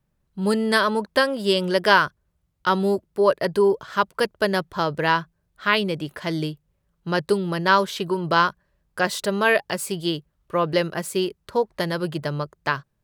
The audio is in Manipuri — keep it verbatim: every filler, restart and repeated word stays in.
ꯃꯨꯟꯅ ꯑꯃꯨꯛꯇꯪ ꯌꯦꯡꯂꯒ ꯑꯃꯨꯛ ꯄꯣꯠ ꯑꯗꯨ ꯍꯥꯞꯀꯠꯄꯅ ꯐꯕ꯭ꯔꯥ ꯍꯥꯏꯅꯗꯤ ꯈꯜꯂꯤ, ꯃꯇꯨꯡ ꯃꯅꯥꯎ ꯁꯤꯒꯨꯝꯕ ꯀꯁꯇꯃꯔ ꯑꯁꯤꯒꯤ ꯄ꯭ꯔꯣꯕ꯭ꯂꯦꯝ ꯑꯁꯤ ꯊꯣꯛꯇꯅꯕꯒꯤꯗꯃꯛꯇ꯫